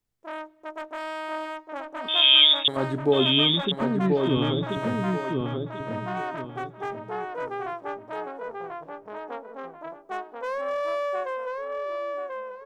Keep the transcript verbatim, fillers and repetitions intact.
Chamar de bolinha, nunca chamar de bolinha, nunca chamar de bolinha.